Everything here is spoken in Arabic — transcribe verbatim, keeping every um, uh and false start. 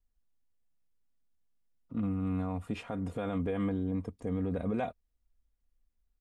مم، هو مفيش حد فعلا بيعمل اللي انت بتعمله ده، لا.